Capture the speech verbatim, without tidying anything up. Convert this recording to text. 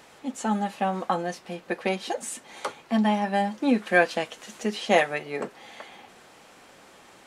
It's Anne from Anne's Paper Creations, and I have a new project to share with you.